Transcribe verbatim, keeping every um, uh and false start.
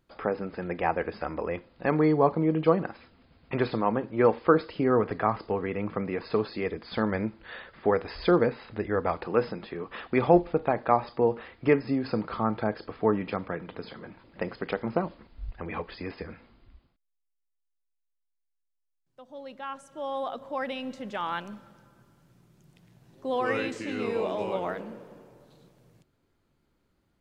presence in the gathered assembly, and we welcome you to join us. In just a moment, you'll first hear with the gospel reading from the associated sermon for the service that you're about to listen to. We hope that that gospel gives you some context before you jump right into the sermon. Thanks for checking us out, and we hope to see you soon. The Holy Gospel according to John. Glory, Glory to you, O Lord.